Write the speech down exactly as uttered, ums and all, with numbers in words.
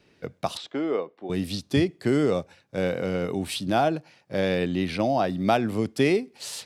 parce que pour éviter que, euh, euh, au final, euh, les gens aillent mal voter.